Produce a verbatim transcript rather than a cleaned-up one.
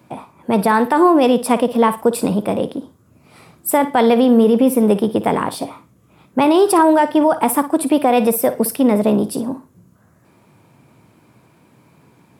میں جانتا ہوں میری اچھا کے خلاف کچھ نہیں کرے گی۔ سر پلوی میری بھی زندگی کی تلاش ہے، میں نہیں چاہوں گا کہ وہ ایسا کچھ بھی کرے جس سے اس کی نظریں نیچی ہوں۔